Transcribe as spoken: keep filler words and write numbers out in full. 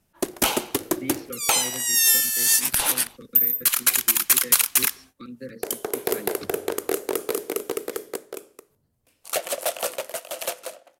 These lopsided representations of operators seem to be indirect on the respective values.